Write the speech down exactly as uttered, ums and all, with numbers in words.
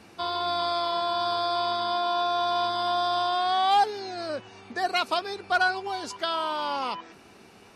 De Rafa Mir para el Huesca.